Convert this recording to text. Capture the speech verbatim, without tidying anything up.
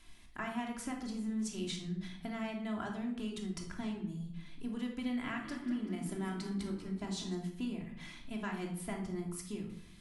I had accepted his invitation, and I had no other engagement to claim me. It would have been an act of meanness amounting to a confession of fear if I had sent an excuse.